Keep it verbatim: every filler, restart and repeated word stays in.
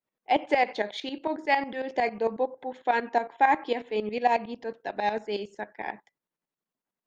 Egyszer csak sípok zendültek, dobok puffantak, fáklyafény világította be az éjszakát.